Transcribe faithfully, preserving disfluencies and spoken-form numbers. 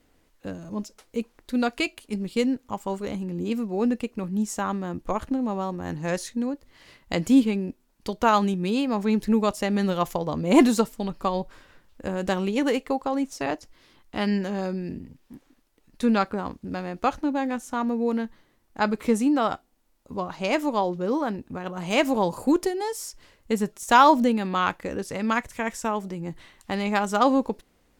Uh, want ik, toen dat ik in het begin afvalvrij ging leven, woonde ik nog niet samen met een partner, maar wel met een huisgenoot. En die ging totaal niet mee, maar vreemd genoeg had zij minder afval dan mij. Dus dat vond ik al... Uh, daar leerde ik ook al iets uit. En um, toen dat ik dan met mijn partner ben gaan samenwonen, heb ik gezien dat wat hij vooral wil en waar dat hij vooral goed in is, is het zelf dingen maken. Dus hij maakt graag zelf dingen. En hij gaat zelf ook op